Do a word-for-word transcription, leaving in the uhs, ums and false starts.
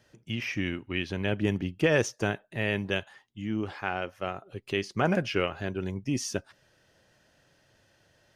issue with an Airbnb guest and uh, you have uh, a case manager handling this,